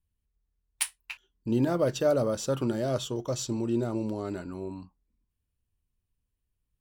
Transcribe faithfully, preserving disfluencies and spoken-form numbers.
Nina abakyala basatu naye asooka simulinaamu mwana n'omu.